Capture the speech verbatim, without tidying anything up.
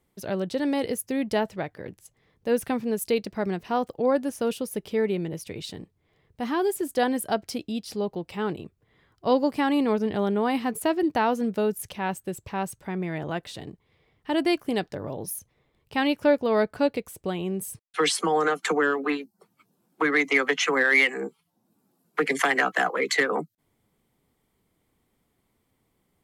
are legitimate is through death records. Those come from the State Department of Health or the Social Security Administration. But how this is done is up to each local county. Ogle County, Northern Illinois, had seven thousand votes cast this past primary election. How did they clean up their rolls? County Clerk Laura Cook explains. We're small enough to where we we read the obituary and we can find out that way too.